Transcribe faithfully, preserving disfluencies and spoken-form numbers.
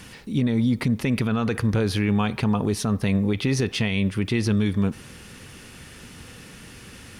You know, you can think of another composer who might come up with something which is a change, which is a movement.